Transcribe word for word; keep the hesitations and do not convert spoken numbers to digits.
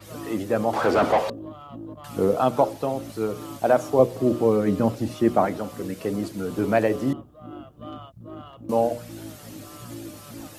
évidemment très importante. Euh, importante euh, à la fois pour euh, identifier par exemple le mécanisme de maladie. Bon,